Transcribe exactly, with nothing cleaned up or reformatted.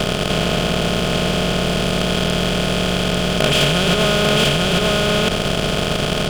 أشهد